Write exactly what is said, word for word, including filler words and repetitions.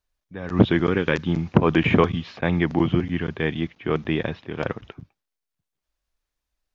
در روزگار قدیم پادشاهی سنگ بزرگی را در یک جادهی اصلی قرار داد.